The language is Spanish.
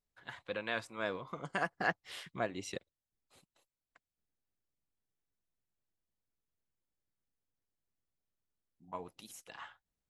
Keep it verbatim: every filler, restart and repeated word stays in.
Pero no es nuevo. Maldición. Bautista.